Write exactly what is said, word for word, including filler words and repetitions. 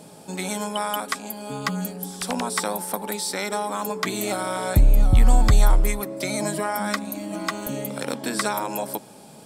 Demon vibes. Told myself, fuck what they say, dog, I'ma be alright. You know me, I be with demons, right? Light up desire, more for